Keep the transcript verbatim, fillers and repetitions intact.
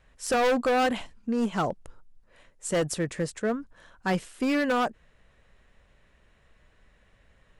So God me help, said Sir Tristram, I fear not